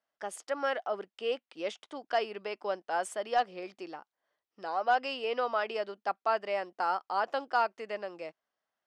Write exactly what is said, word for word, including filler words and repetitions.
Customer ಅವ್ರ್ cake ಎಷ್ಟ್ ತೂಕ ಇರ್ಬೇಕು ಅಂತ ಸರ್ಯಾಗ್ ಹೇಳ್ತಿಲ್ಲ. ನಾವಾಗೇ ಏನೋ ಮಾಡಿ ಅದು ತಪ್ಪಾದ್ರೆ ಅಂತ ಆತಂಕ ಆಗ್ತಿದೆ ನಂಗೆ.